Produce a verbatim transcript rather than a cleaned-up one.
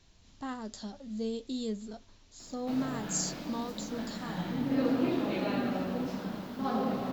But there is so much more to come.